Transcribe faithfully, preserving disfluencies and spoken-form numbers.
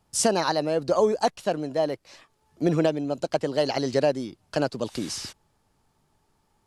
سنة على ما يبدو أو أكثر من ذلك. من هنا من منطقة الغيل على الجرادي، قناة بلقيس.